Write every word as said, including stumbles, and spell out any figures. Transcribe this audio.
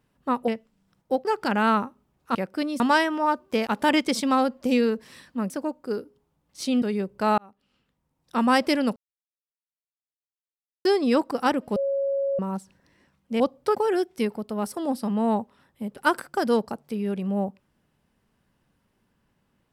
まあ、奥だから逆に名前もあって当たれてしまうっていう、まあ、すごく真というか甘えてるのか普通によくあることます。で、夫がおるっていうことはそもそも、えーと、悪かどうかっていうよりも